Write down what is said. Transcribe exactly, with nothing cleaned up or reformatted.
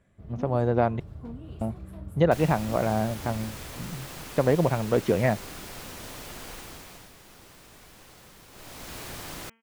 Xong rồi dần dần thì, ờ, nhất là cái thằng gọi là thằng trong đấy có một thằng đội trưởng nha.